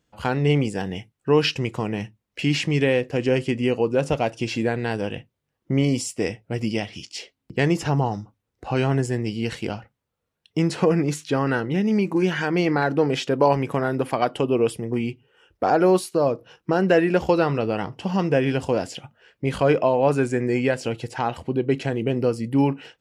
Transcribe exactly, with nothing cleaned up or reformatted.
لبخند نمیزنه، رشد میکنه، پیش میره تا جایی که دیگه قدرت قد کشیدن نداره، میسته و دیگر هیچ. یعنی تمام، پایان زندگی خیار. اینطور نیست جانم. یعنی میگویی همه مردم اشتباه میکنند و فقط تو درست میگویی؟ بله استاد، من دلیل خودم را دارم، تو هم دلیل خودت را. میخوای آغاز زندگیت را که تلخ بوده بکنی بندازی دور